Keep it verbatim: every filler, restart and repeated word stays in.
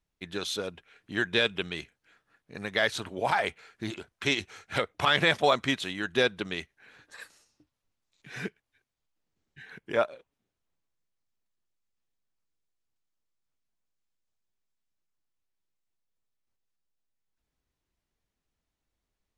He just said, "You're dead to me." And the guy said, "Why?" He, P, pineapple on pizza. You're dead to me. Yeah.